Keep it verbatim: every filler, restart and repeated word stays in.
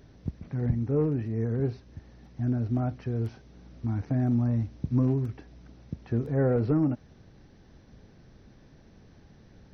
during those years, inasmuch as my family moved to Arizona.